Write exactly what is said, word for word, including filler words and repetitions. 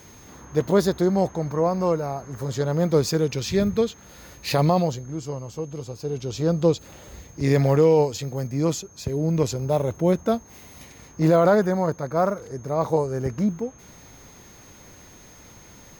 Después estuvimos comprobando la, el funcionamiento del cero ochocientos, llamamos incluso nosotros al cero ochocientos y demoró cincuenta y dos segundos en dar respuesta. Y la verdad que tenemos que destacar el trabajo del equipo.